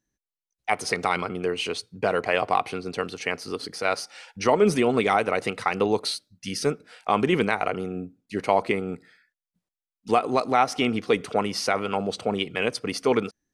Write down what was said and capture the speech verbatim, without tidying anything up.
at the same time, I mean, there's just better pay up options in terms of chances of success. Drummond's the only guy that I think kind of looks decent. Um, but even that, I mean, you're talking last game, he played twenty-seven, almost twenty-eight minutes, but he still didn't